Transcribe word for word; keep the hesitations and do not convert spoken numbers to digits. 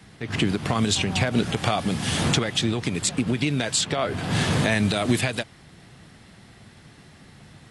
Secretary of the Prime Minister and Cabinet Department to actually look in. It's within that scope, and uh, we've had that.